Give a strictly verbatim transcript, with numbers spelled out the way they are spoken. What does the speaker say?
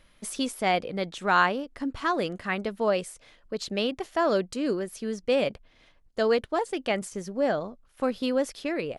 he said in a dry, compelling kind of voice, which made the fellow do as he was bid, though it was against his will, for he was curious.